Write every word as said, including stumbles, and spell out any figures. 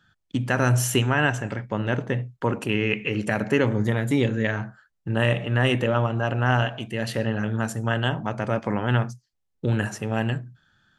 y tardan semanas en responderte, porque el cartero funciona así, o sea, nadie, nadie te va a mandar nada y te va a llegar en la misma semana, va a tardar por lo menos una semana.